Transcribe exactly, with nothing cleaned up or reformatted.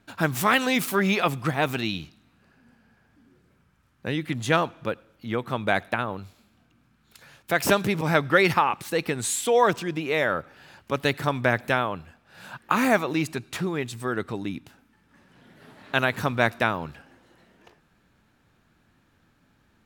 I'm finally free of gravity. Now you can jump, but you'll come back down. In fact, some people have great hops. They can soar through the air, but they come back down. I have at least a two-inch vertical leap, and I come back down.